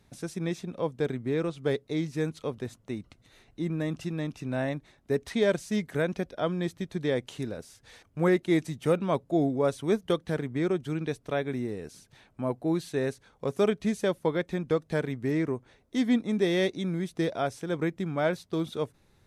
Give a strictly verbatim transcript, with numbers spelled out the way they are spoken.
assassination of the Ribeiros by agents of the state. In nineteen ninety-nine, the T R C granted amnesty to their killers. Moeketsi John Makou was with Doctor Ribeiro during the struggle years. Makou says authorities have forgotten Doctor Ribeiro, even in the year in which they are celebrating milestones of